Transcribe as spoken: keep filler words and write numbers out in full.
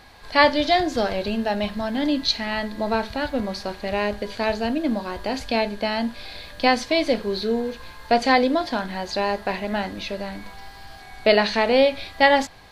تدریجاً زائرین و مهمانانی چند موفق به مسافرت به سرزمین مقدس گردیدند که از فیض حضور و تعلیمات آن حضرت بهره مند می شدند. بالاخره در